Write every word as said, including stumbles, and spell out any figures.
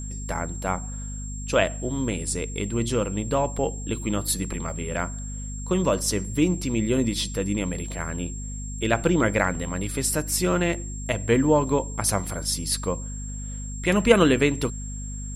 settanta, cioè un mese e due giorni dopo l'equinozio di primavera, coinvolse venti milioni di cittadini americani e la prima grande manifestazione ebbe luogo a San Francisco. Piano piano l'evento